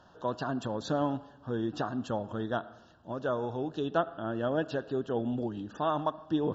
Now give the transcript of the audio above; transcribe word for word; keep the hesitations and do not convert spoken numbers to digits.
個贊助商去贊助佢㗎。我就好記得啊，有一隻叫做梅花嘜標